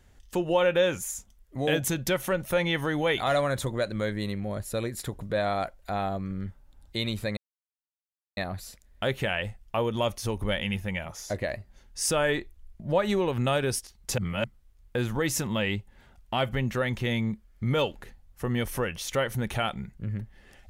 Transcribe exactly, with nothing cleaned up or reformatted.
for what it is. Well, it's a different thing every week. I don't want to talk about the movie anymore, so let's talk about um, anything else. Okay, I would love to talk about anything else. Okay. So what you will have noticed, Tim, is recently I've been drinking milk from your fridge, straight from the carton. Mm-hmm.